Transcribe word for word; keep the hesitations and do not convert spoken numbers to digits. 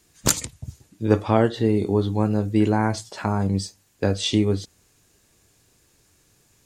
The party was one of the last times that she was